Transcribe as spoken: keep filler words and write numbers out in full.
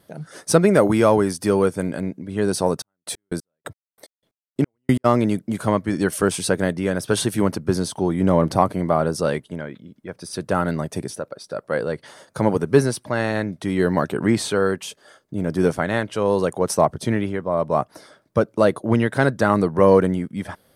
Yeah. Something that we always deal with, and, and we hear this all the time too, is like, you know, you're young and you, you come up with your first or second idea, and especially if you went to business school, you know what I'm talking about is like, you know, you, you have to sit down and like take it step by step, right? Like come up with a business plan, do your market research, you know, do the financials, like what's the opportunity here, blah, blah, blah. But like when you're kind of down the road and you, you've